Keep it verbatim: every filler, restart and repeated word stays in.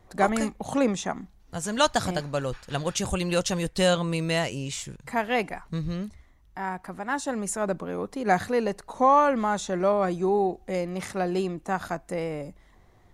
גם אם אוכלים שם. אז הם לא תחת הגבלות, למרות שיכולים להיות שם יותר מ-מאה איש. כרגע. הכוונה של משרד הבריאות היא להכליל את כל מה שלא היו נכללים תחת